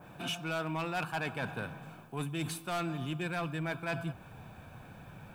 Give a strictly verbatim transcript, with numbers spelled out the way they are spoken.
ishbilarmonlar harakati, O'zbekiston Liberal Demokratik